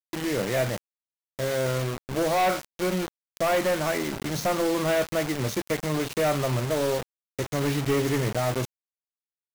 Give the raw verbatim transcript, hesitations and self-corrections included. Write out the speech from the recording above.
biliyor. Yani e, buharın sahiden insanoğlunun hayatına girmesi teknoloji anlamında o teknoloji devrimi, daha doğrusu